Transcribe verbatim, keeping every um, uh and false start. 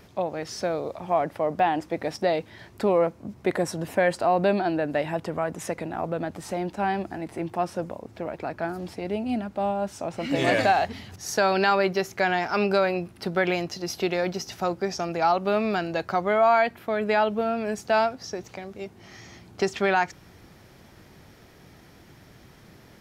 Always so hard for bands because they tour because of the first album and then they have to write the second album at the same time, and it's impossible to write like I'm sitting in a bus or something yeah. like that. So now we're just gonna, I'm going to Berlin to the studio just to focus on the album and the cover art for the album and stuff, so it's gonna be just relaxed.